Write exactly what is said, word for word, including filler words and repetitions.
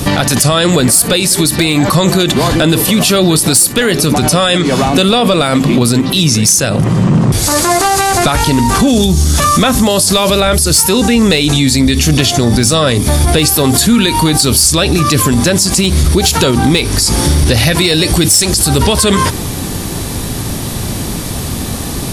At a time when space was being conquered and the future was the spirit of the time, the lava lamp was an easy sell. Back in Poole, Mathmos lava lamps are still being made using the traditional design, based on two liquids of slightly different density which don't mix. The heavier liquid sinks to the bottom,